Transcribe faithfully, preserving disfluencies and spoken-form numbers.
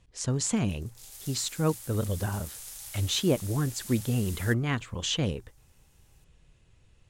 So saying, he stroked the little dove, and she at once regained her natural shape.